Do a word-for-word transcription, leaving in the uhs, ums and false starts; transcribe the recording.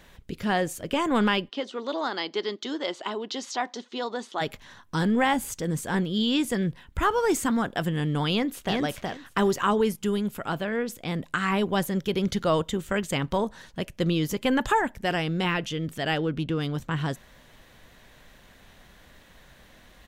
Because again, when my kids were little and I didn't do this, I would just start to feel this like unrest and this unease and probably somewhat of an annoyance that like that I was always doing for others and I wasn't getting to go to, for example, like the music in the park that I imagined that I would be doing with my husband.